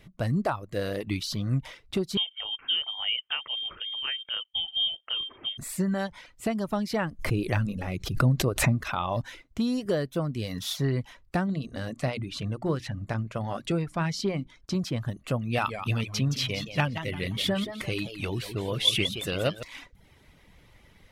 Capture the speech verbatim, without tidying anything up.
本岛的旅行就经司呢三个方向可以让你来提供做参考。第一个重点是，当你呢在旅行的过程当中哦，就会发现金钱很重要，因为金钱让你的人生可以有所选择。